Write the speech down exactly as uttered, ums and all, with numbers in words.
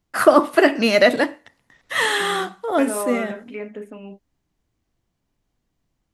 compra ni era la... Sí, O pero los sea, clientes son